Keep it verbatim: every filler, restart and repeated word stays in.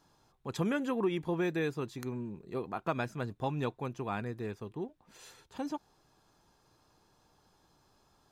뭐 전면적으로 이 법에 대해서 지금 아까 말씀하신 법 여건 쪽 안에 대해서도 찬성